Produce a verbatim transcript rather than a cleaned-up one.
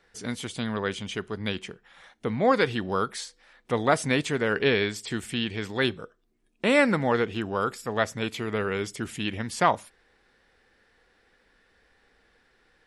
It's an interesting relationship with nature. The more that he works, the less nature there is to feed his labor. And the more that he works, the less nature there is to feed himself.